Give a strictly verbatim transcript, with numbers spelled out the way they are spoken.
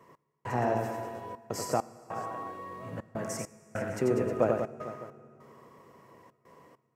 have a stop. You know, it seems intuitive, but